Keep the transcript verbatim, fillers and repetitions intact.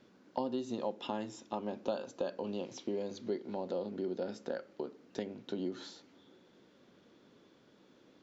All this in opines are methods that only experienced brick model builders that would think to use.